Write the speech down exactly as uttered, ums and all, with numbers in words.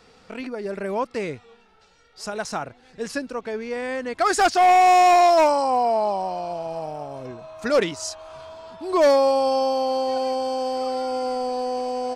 Arriba y el rebote. Salazar. El centro que viene. ¡Cabezazo! ¡Gol! Floris. ¡Gol!